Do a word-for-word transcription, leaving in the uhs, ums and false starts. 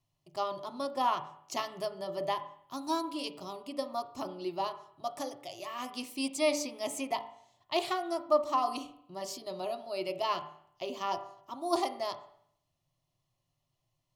Account ꯑꯃꯒ ꯆꯥꯡꯗꯝꯅꯕꯗ ꯑꯉꯥꯡꯒꯤ ꯑꯦꯀꯥꯎꯟꯠꯀꯤꯗꯃꯛ ꯐꯪꯂꯤꯕ ꯃꯈꯜ ꯀꯌꯥꯒꯤ ꯐꯤꯆꯔꯁꯤꯡ ꯑꯁꯤꯗ ꯑꯩꯍꯥꯛ ꯉꯛꯄ ꯐꯥꯎꯏ ꯫ ꯃꯁꯤꯅ ꯃꯔꯝ ꯑꯣꯏꯔꯒ ꯑꯩꯍꯥꯛ ꯑꯃꯨꯛ ꯍꯟꯅ